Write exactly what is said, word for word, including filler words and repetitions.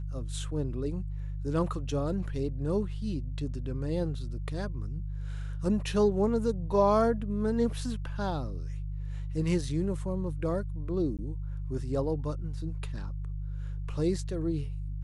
of swindling that Uncle John paid no heed to the demands of the cabman until one of the guard municipale, in his uniform of dark blue with yellow buttons and cap, placed a re-